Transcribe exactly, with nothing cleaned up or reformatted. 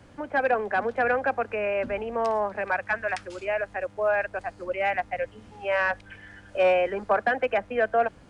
Mucha bronca, mucha bronca porque venimos remarcando la seguridad de los aeropuertos, la seguridad de las aerolíneas, eh, lo importante que ha sido todos los